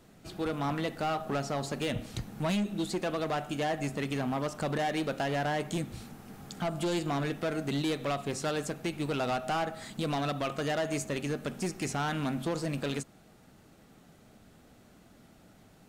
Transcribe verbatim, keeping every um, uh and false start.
इस पूरे मामले का खुलासा हो सके। वहीं दूसरी तरफ अगर बात की जाए, जिस तरीके से हमारे पास खबरें आ रही, बताया जा रहा है कि अब जो इस मामले पर दिल्ली एक बड़ा फैसला ले सकती है, क्योंकि लगातार ये मामला बढ़ता जा रहा है। जिस तरीके से पच्चीस किसान मंदसौर से निकल के